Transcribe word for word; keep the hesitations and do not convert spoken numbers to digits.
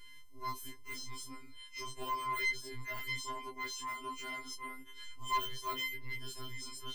Wealthy businessman, she was born and raised in Athens on the west side of Johannesburg. Was already studying in media studies and special